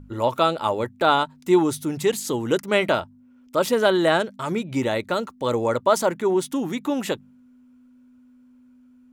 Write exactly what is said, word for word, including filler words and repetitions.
लोकांक आवडटा ते वस्तूंचेर सवलत मेळटा, तशें जाल्ल्यान आमी गिरायकांक परवडपासारक्यो वस्तू विकूंक शक